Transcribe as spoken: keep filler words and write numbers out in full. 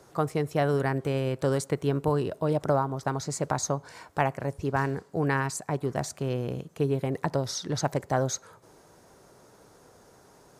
concienciado durante todo este tiempo y hoy aprobamos, damos ese paso para que reciban unas ayudas que, que lleguen a todos los afectados.